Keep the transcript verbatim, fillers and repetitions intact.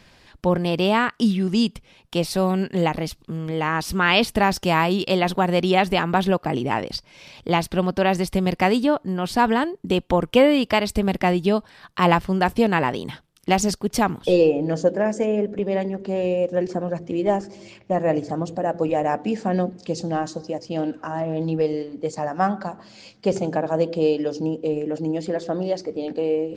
por Nerea y Judith, que son las, las maestras que hay en las guarderías de ambas localidades. Las promotoras de este mercadillo nos hablan de por qué dedicar este mercadillo a la Fundación Aladina. Las escuchamos. Eh, nosotras el primer año que realizamos la actividad la realizamos para apoyar a Pífano, que es una asociación a nivel de Salamanca que se encarga de que los, ni- eh, los niños y las familias que tienen que